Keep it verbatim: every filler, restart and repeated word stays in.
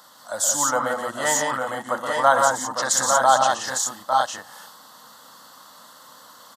sul Medio Oriente, in particolare sul processo di pace,